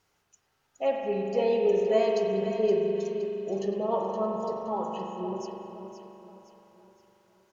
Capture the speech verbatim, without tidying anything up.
Every day was there to be lived, or to mark one's departure from this world.